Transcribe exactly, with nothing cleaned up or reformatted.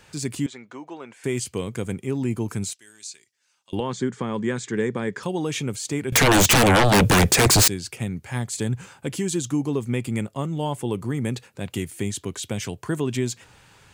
is accusing Google and Facebook of an illegal conspiracy. A lawsuit filed yesterday by a coalition of state attorneys general led by Texas's Ken Paxton accuses Google of making an unlawful agreement that gave Facebook special privileges